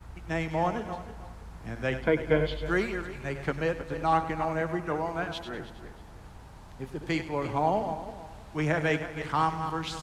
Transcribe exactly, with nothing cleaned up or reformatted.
name on it, and they take that street and they commit to knocking on every door on that street. If the people are home, we have a conversation.